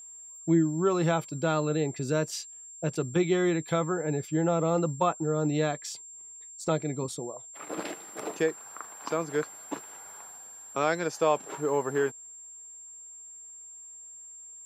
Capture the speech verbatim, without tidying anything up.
we really have to dial it in, because that's that's a big area to cover, and if you're not on the button or on the X, it's not going to go so well. Okay, sounds good. I'm going to stop over here.